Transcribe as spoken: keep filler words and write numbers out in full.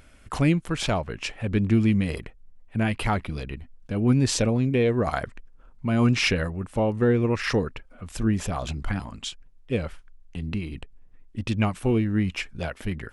Claim for salvage had been duly made, and I calculated that when the settling day arrived, my own share would fall very little short of three thousand pounds, if, indeed, it did not fully reach that figure.